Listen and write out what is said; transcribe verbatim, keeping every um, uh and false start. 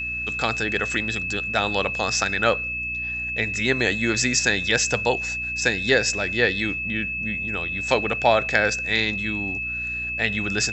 of content. You get a free music download upon signing up. And D M me at U F Z saying yes to both. Saying yes, like, yeah, you, you, you, you know, you fuck with a podcast and you, and you would listen